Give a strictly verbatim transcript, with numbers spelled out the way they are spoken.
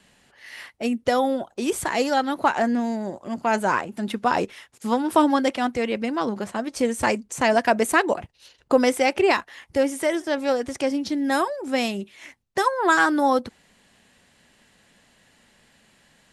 Então, isso aí lá no, qua- no, no Quasar. Então, tipo, ai, vamos formando aqui uma teoria bem maluca, sabe? Tira, sai, saiu da cabeça agora. Comecei a criar. Então, esses seres ultravioletas que a gente não vê, estão lá no outro